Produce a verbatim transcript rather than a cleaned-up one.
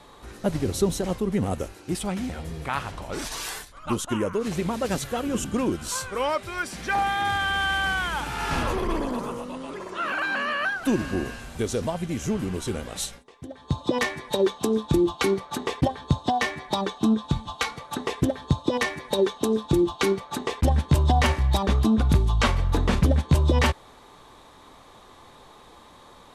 A diversão será turbinada. Isso aí é um caracol? Dos criadores de Madagascar e os Croods. Prontos, já! Turbo, dezenove de julho nos cinemas.